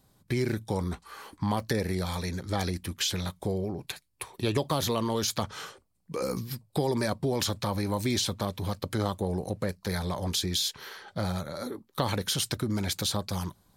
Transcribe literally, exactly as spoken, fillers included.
Pirkon materiaalin välityksellä koulutettu. Ja jokaisella noista kolme ja puolisataa viisisataa tuhatta pyhäkouluopettajalla on siis kahdeksasta kymmenestä sataan